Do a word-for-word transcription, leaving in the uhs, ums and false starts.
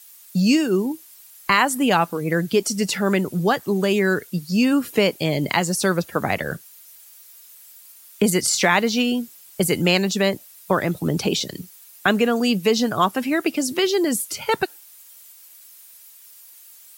You, as the operator, get to determine what layer you fit in as a service provider. Is it strategy? Is it management or implementation? I'm going to leave vision off of here because vision is typically